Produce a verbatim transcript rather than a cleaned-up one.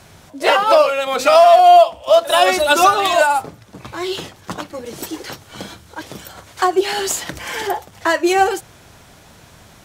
¡Ya! ¡Esto veremos! ¡No! ¡Otra vez la salida! ¡Ay! ¡Ay, pobrecito! Ay, ¡adiós! ¡Adiós!